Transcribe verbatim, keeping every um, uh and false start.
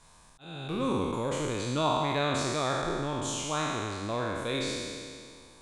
And blue, of course, with his knock-me-down cigar, putting on swank with his northern face.